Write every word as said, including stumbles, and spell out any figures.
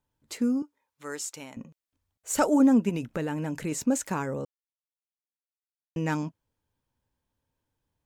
two, verse ten. Sa unang dinig pa lang ng Christmas Carol, ng